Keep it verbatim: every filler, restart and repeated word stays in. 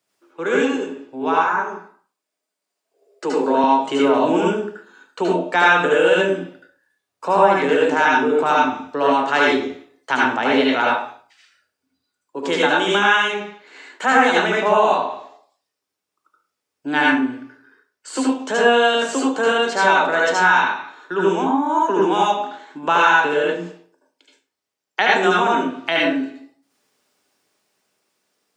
หรือวางทุกรอบที่เราหมุนทุกก้าวเดินขอให้เดินทางด้วยความปลอดภัยทางไปนะครับโอเคตามนี้ไหมถ้ายังไม่พองั้นสุขเธอสุขเธอชาวประชาลุงงอกลุงงอกบาเกิน abnormal and